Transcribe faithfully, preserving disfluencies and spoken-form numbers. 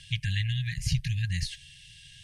E tale nove si trova adesso